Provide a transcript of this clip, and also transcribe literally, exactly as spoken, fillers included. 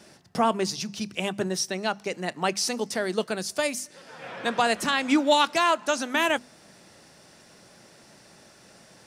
The problem is, is you keep amping this thing up, getting that Mike Singletary look on his face. Then by the time you walk out, doesn't matter.